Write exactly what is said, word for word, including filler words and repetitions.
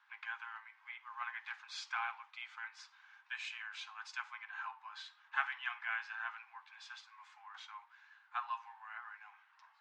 together. I mean, we, we're running a different style of defense this year, so that's definitely going to help us, having young guys that haven't worked in the system before. So I love where we're at right now.